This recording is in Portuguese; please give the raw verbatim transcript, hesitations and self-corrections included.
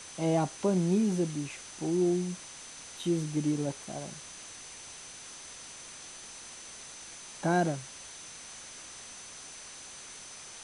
É a Panisa, bicho. Putz grila, cara. Cara.